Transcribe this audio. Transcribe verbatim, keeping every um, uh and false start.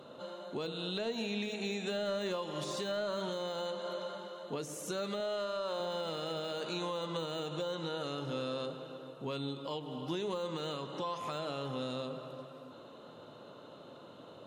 والليل إذا يغشاها والسماء وما بناها والأرض وما طحاها